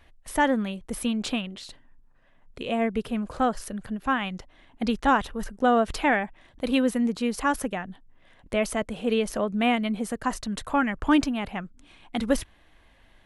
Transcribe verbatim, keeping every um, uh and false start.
Suddenly the scene changed. The air became close and confined, and he thought, with a glow of terror, that he was in the Jew's house again. There sat the hideous old man in his accustomed corner, pointing at him, and whispering.